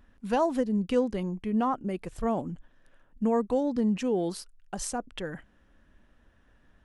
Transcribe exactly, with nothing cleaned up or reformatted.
Velvet and gilding do not make a throne, nor gold and jewels a sceptre.